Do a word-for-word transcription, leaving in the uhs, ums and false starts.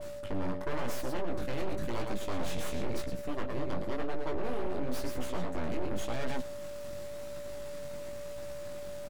כלומר, כל האיסורים מתחילים מתחילת השעה השישית, לפי רבי רבי רבי רבי הם הוסיפו שעתיים, שהיה